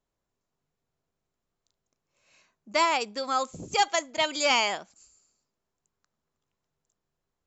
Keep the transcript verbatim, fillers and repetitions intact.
дай думал все поздравляю